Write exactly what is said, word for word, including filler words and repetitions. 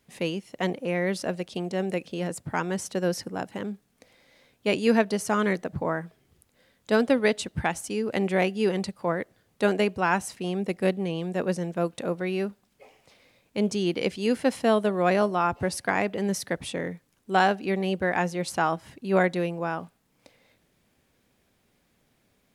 faith and heirs of the kingdom that he has promised to those who love him. Yet you have dishonored the poor. Don't the rich oppress you and drag you into court? Don't they blaspheme the good name that was invoked over you? Indeed, if you fulfill the royal law prescribed in the scripture, love your neighbor as yourself, you are doing well.